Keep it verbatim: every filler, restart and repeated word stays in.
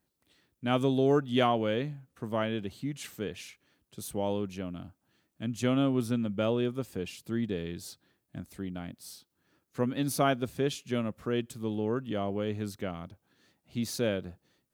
Now the Lord Yahweh provided a huge fish to swallow Jonah, and Jonah was in the belly of the fish three days and three nights. From inside the fish Jonah prayed to the Lord Yahweh his God. He said,